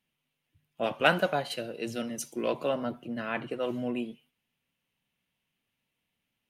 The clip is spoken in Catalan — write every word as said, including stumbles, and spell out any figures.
A la planta baixa és on es col·loca la maquinària del molí.